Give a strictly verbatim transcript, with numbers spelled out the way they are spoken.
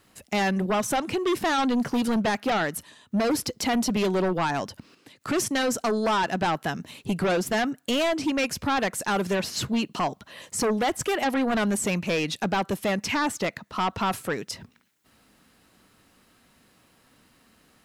And while some can be found in Cleveland backyards, most tend to be a little wild. Chris knows a lot about them. He grows them, and he makes products out of their sweet pulp. So let's get everyone on the same page about the fantastic pawpaw fruit.